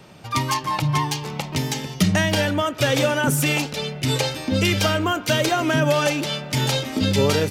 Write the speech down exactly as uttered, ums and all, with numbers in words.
En el monte yo nací y pa'l monte yo me voy. Por eso